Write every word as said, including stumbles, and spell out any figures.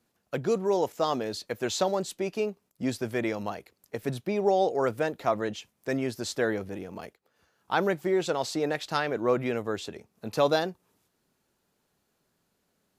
A good rule of thumb is, if there's someone speaking, use the video mic. If it's B-roll or event coverage, then use the stereo video mic. I'm Rick Viers, and I'll see you next time at Rode University. Until then,